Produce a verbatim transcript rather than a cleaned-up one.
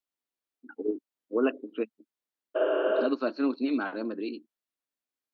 بقول لك في- خدوا في ألفين واثنين مع ريال مدريد.